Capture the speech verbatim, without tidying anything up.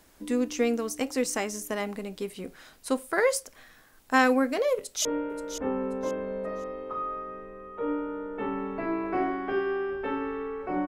do during those exercises that I'm going to give you. So first, uh, we're going to